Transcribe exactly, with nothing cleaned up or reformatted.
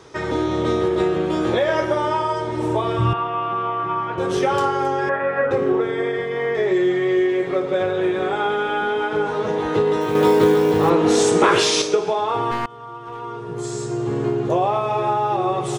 There comes the child to break rebellion and smash the bonds of